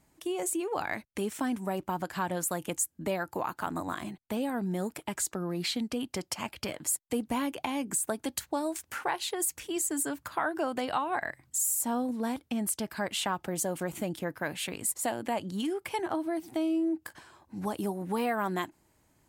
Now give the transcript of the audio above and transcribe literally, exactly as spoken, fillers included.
picky as you are. They find ripe avocados like it's their guac on the line. They are milk expiration date detectives. They bag eggs like the twelve precious pieces of cargo they are. So let Instacart shoppers overthink your groceries so that you can overthink what you'll wear on that